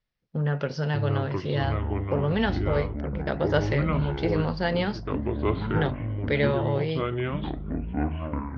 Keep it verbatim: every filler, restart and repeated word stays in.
una persona con Una obesidad, persona con por lo menos obesidad, hoy, porque capaz por lo hace menos hoy, muchísimos porque años, capaz hace no, pero muchísimos hoy años